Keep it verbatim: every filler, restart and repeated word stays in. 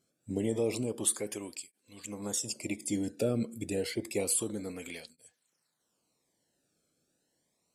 Мы не должны опускать руки, нужно вносить коррективы там, где ошибки особенно наглядны.